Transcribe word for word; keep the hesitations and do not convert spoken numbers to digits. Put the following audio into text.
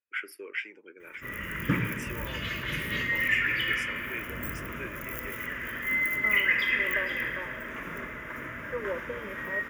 不是所有事情都会跟他说，希望保持一个相对的相对的边界。嗯，明白明白。就我对你还